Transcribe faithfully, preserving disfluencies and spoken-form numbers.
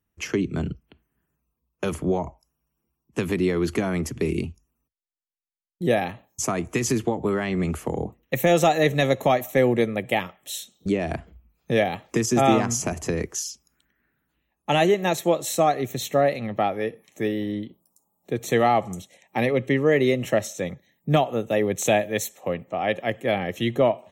treatment of what the video was going to be. Yeah. It's like, this is what we're aiming for. It feels like they've never quite filled in the gaps. Yeah. Yeah. This is um, the aesthetics. And I think that's what's slightly frustrating about the, the the two albums. And it would be really interesting, not that they would say at this point, but I, I don't know, if you got